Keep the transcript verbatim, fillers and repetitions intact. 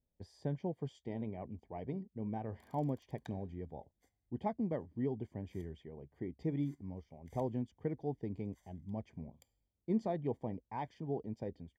essential for standing out and thriving, no matter how much technology evolves. We're talking about real differentiators here, like creativity, emotional intelligence, critical thinking, and much more. Inside, you'll find actionable insights and